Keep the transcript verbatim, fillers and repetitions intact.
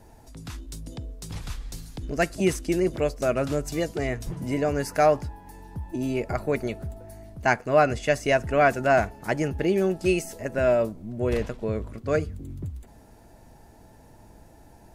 Ну, такие скины просто разноцветные. Зеленый скаут и охотник. Так, ну ладно, сейчас я открываю тогда один премиум кейс. Это более такой крутой.